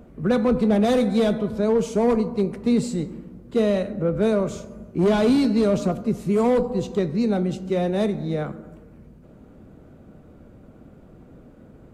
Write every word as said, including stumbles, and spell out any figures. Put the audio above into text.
Βλέπουν την ενέργεια του Θεού σε όλη την κτήση και βεβαίως η αίδιος αυτή θειότης και δύναμης και ενέργεια